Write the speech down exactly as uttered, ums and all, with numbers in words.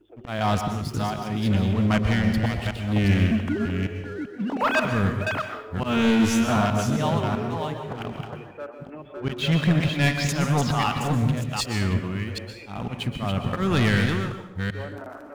I asked most of you know, when my parents watched the news, was uh, yellow like which you can connect several dots and get to uh, what you brought up earlier.